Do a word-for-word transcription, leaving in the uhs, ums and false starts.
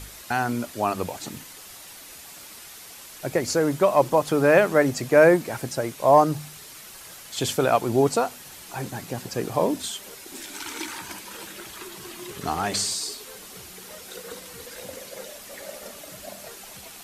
and one at the bottom. Okay, so we've got our bottle there ready to go, gaffer tape on. Let's just fill it up with water. I hope that gaffer tape holds. Nice.